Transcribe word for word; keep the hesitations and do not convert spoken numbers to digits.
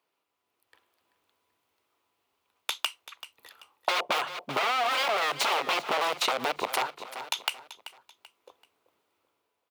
Ọkpa bụ ihe a na-eji agba pụrụ iche emepụta.